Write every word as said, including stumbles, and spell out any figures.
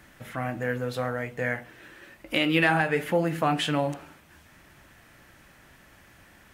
the front. There, those are right there. And you now have a fully functional